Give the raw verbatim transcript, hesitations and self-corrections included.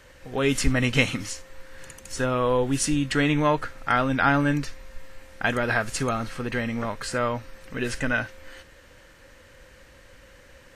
way too many games. So we see Draining Whelk, Island, Island. I'd rather have two islands before the Draining Whelk, so we're just gonna